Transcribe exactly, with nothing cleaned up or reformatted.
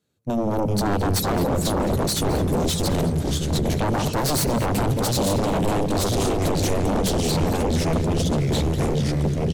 Und äh, der zweite Konstruktion ist, ich glaube, auch das ist in der Erkenntnis, dass